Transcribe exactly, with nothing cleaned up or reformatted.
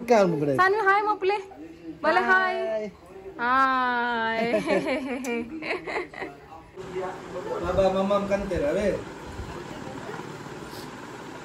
सानू हाय मोपले बोले हाय हाय बाबा मम्मा कंते रहे